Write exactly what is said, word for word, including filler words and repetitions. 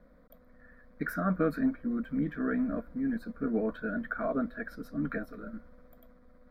Examples include metering of municipal water and carbon taxes on gasoline.